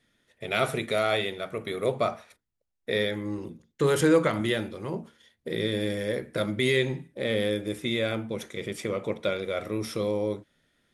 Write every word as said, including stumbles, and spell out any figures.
en África y en la propia Europa. Eh, Todo eso ha ido cambiando, ¿no? Eh, también eh, decían pues que se iba a cortar el gas ruso,